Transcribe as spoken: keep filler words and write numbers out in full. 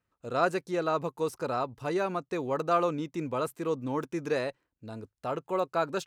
ರಾಜಕೀಯ ಲಾಭಕ್ಕೋಸ್ಕರ ಭಯ ಮತ್ತೆ ಒಡೆದಾಳೋ ನೀತಿನ್ ಬಳಸ್ತಿರೋದ್ ನೋಡ್ತಿದ್ರೆ ನಂಗ್ ತಡ್ಕೊಳಕ್ಕಾಗ್ದಷ್ಟ್